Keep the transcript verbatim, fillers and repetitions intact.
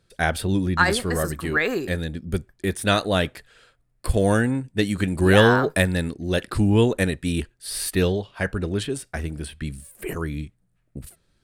Absolutely do this for barbecue. Great. And then, but it's not like corn that you can grill yeah. and then let cool and it be still hyper delicious. I think this would be very